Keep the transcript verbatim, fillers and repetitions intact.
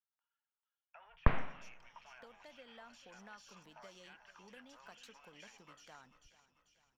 தொட்டதெல்லாம் பொன்னாக்கும் வித்தையை உடனே கற்றுக்கொள்ள துடித்தான்.